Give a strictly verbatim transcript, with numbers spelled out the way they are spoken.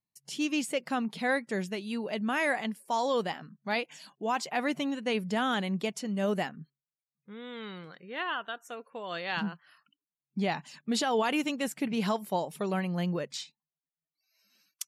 T V sitcom characters that you admire and follow them, right? Watch everything that they've done and get to know them. Mm, yeah, that's so cool. Yeah. Yeah. Michelle, why do you think this could be helpful for learning language?